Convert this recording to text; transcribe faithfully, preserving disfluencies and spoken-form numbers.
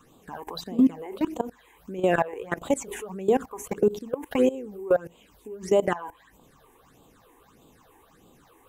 attention avec un adulte, hein, mais euh, et après c'est toujours meilleur quand c'est eux qui l'ont fait ou euh, qui nous aident à